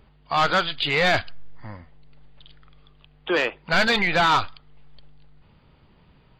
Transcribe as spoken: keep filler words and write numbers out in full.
啊，他是劫，嗯。对。男的女的？